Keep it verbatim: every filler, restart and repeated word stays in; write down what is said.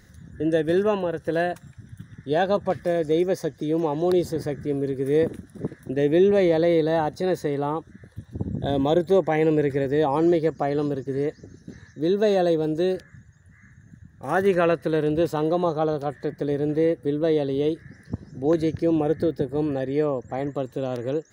இந்த வில்வ மரத்தில் ஏகப்பட்ட தெய்வ சக்தியும் அமோனிச சக்தியும் இருக்குது. இந்த வில்வ இலையில் அர்ச்சனை செய்யலாம். மருத்துவ பயணம் இருக்கிறது, ஆன்மீக பயணம் இருக்குது. வில்வ இலை வந்து ஆதி காலத்திலிருந்து சங்கம காலகட்டத்திலிருந்து வில்வ இலையை பூஜைக்கும் மருத்துவத்துக்கும் நிறைய பயன்படுத்துகிறார்கள்.